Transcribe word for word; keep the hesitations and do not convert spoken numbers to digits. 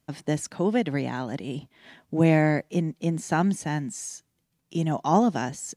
of this COVID reality, where in, in some sense, you know, all of us